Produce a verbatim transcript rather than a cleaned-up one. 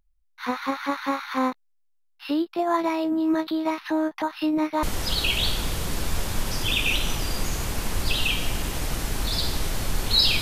ははははは。強いて笑いに紛らそうとしながら。